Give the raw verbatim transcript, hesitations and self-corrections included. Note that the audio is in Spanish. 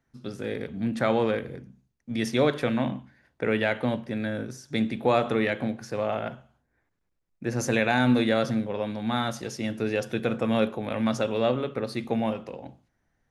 pues, de un chavo de dieciocho, ¿no? Pero ya cuando tienes veinticuatro ya como que se va desacelerando y ya vas engordando más y así, entonces ya estoy tratando de comer más saludable, pero sí como de todo.